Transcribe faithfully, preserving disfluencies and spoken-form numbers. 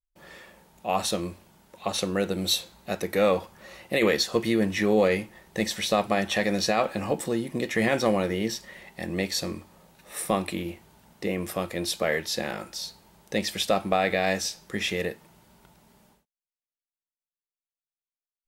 awesome, awesome rhythms at the go. Anyways, hope you enjoy. Thanks for stopping by and checking this out, and hopefully you can get your hands on one of these and make some funky Dame Funk inspired sounds. Thanks for stopping by, guys. Appreciate it.